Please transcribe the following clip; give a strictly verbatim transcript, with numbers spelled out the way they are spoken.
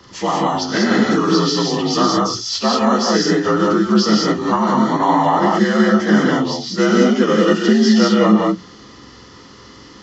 Flowers and irresistible desserts. Start by saving thirty percent of prime on all body care and candles. Then get a fifteen step button.